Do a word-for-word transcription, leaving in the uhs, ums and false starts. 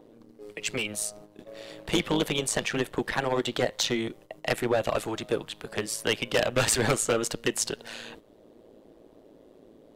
which means people living in central Liverpool can already get to everywhere that I've already built, because they could get a Merseyrail service to Bidston.